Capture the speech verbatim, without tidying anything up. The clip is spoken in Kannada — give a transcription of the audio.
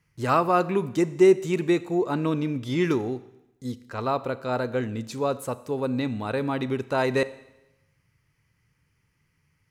ಯಾವಾಗ್ಲೂ ಗೆದ್ದೇ ತೀರ್ಬೇಕು ಅನ್ನೋ ನಿಮ್ ಗೀಳು ಈ ಕಲಾ ಪ್ರಕಾರಗಳ್ ನಿಜ್ವಾದ್ ಸತ್ವವನ್ನೇ ಮರೆಮಾಡಿಬಿಡ್ತಾ ಇದೆ.